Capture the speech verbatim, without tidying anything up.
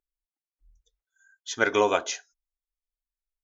Šverglovač